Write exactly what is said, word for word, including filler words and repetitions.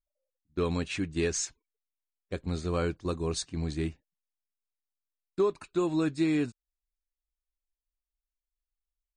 Дома чудес, как называют Лагорский музей. Тот, кто владеет